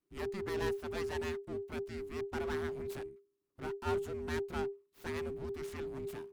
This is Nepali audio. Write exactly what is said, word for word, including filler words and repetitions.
यति बेला सबैजना ऊप्रति बेपरवाह हुन्छन् र अर्जुन मात्र सहानुभूतिशील हुन्छ।